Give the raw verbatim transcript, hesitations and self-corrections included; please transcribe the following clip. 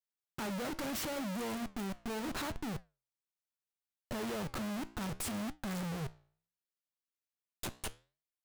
Àjọkẹ́ fẹ́ jẹ èpo ápù ẹyọ kan àti ààbọ̀.